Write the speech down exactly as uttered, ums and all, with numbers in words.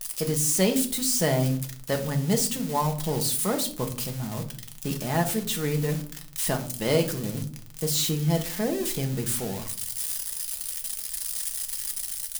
It is safe to say that when Mister Walpole's first book came out, the average reader felt vaguely that she had heard of him before.